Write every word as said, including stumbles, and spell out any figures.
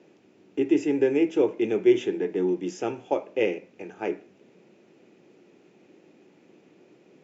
It is in the nature of innovation that there will be some hot air and hype.